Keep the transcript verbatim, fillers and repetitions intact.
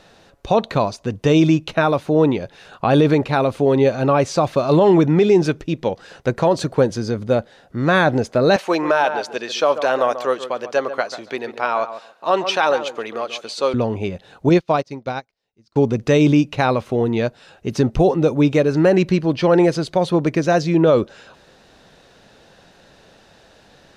podcast, The Daily California. I live in California and I suffer, along with millions of people, the consequences of the madness, the left-wing madness that is shoved down our throats by the Democrats who've been in power, unchallenged pretty much for so long here. We're fighting back. It's called The Daily California. It's important that we get as many people joining us as possible because, as you know,